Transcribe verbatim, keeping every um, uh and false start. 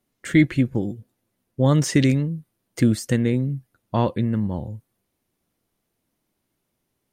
Three people, one sitting, two standing, are in a mall.